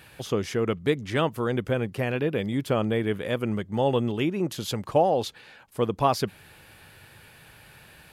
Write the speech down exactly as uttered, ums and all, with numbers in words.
Also showed a big jump for independent candidate and Utah native Evan McMullin, leading to some calls for the possibility